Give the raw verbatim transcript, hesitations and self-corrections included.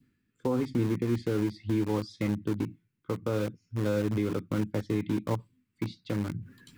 For his military service he was sent to the propeller development facility of Fischamend.